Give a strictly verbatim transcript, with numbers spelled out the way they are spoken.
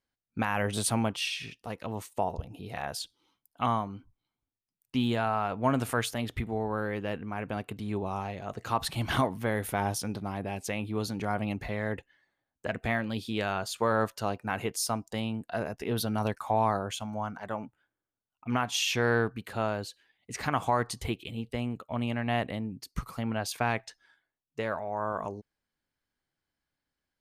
matters. It's how much like of a following he has. Um, the uh, one of the first things people were worried that it might have been like a D U I. Uh, the cops came out very fast and denied that, saying he wasn't driving impaired. That apparently he uh, swerved to like not hit something. Uh, it was another car or someone. I don't. I'm not sure, because it's kind of hard to take anything on the internet and proclaim it as fact. There are a